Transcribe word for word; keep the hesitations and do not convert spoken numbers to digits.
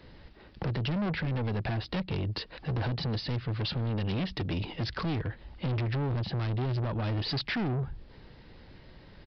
But the general trend over the past decades, that the Hudson is safer for swimming than it used to be, is clear. Andrew Drew has some ideas about why this is true.